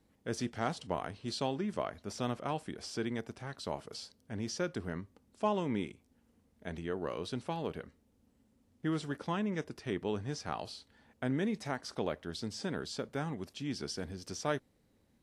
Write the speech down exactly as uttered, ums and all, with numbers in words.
As he passed by, he saw Levi, the son of Alphaeus, sitting at the tax office, and he said to him, "Follow me." And he arose and followed him. He was reclining at the table in his house, and many tax collectors and sinners sat down with Jesus and his disciples.